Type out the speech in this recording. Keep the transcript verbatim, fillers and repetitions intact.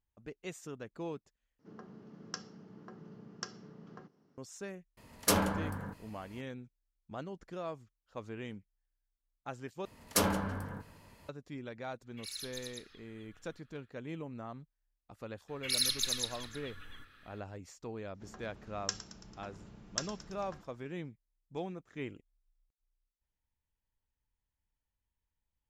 בעשר דקות. נושא עתיק ומעניין, מנות קרב, חברים. אז לפחות החלטתי לגעת בנושא אה, קצת יותר קליל אמנם, אבל יכול ללמד אותנו הרבה על ההיסטוריה בשדה הקרב. אז מנות קרב, חברים, בואו נתחיל.